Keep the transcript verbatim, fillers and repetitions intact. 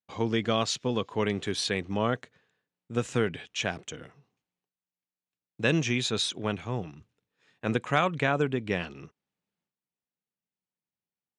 Holy Gospel according to Saint Mark, the third chapter. Then Jesus went home, and the crowd gathered again.